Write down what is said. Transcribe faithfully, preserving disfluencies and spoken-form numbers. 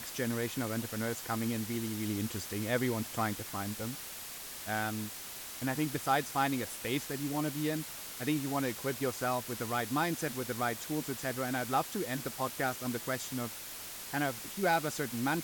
next generation of entrepreneurs coming in really, really interesting. Everyone's trying to find them. Um, and I think besides finding a space that you want to be in, I think you want to equip yourself with the right mindset, with the right tools, et cetera. And I'd love to end the podcast on the question of kind of, if you have a certain mantra